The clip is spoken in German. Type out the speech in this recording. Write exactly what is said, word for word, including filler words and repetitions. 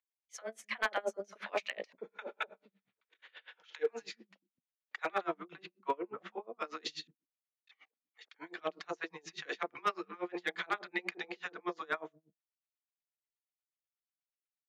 sonst Kanada sonst so vorstellt. Stellt man sich Kanada wirklich golden vor? Also ich, ich bin mir gerade tatsächlich nicht sicher. Ich habe immer so, immer wenn ich an Kanada denke, denke ich halt immer so, ja,